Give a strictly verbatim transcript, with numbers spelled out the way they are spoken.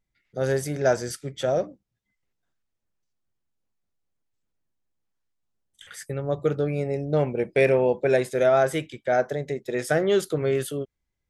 No sé si la has escuchado. Es que no me acuerdo bien el nombre, pero pues la historia va así, que cada treinta y tres años, como es su,